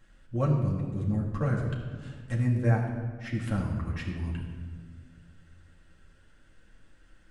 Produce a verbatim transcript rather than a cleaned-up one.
One bundle was marked private, and in that she found what she wanted.